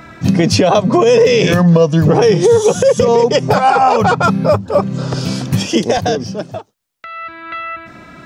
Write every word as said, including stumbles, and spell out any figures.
Good job, Quinny. Your mother right was so proud. Yes.